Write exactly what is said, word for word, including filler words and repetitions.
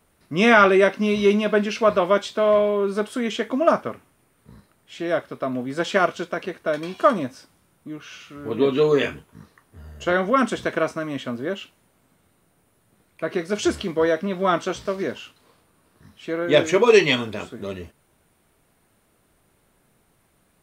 Nie, ale jak nie, jej nie będziesz ładować, to zepsuje się akumulator. Się, jak to tam mówi, zasiarczy tak jak ten i koniec. Już... Odładowujemy. Trzeba ją włączać tak raz na miesiąc, wiesz? Tak jak ze wszystkim, bo jak nie włączasz, to wiesz. Się... Ja przewody nie mam tam do niej.